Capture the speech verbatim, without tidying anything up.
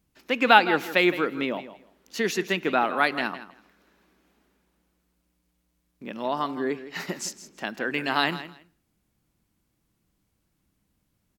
Think about your favorite meal. Seriously, think about it right now. I'm getting a little hungry. It's ten thirty-nine.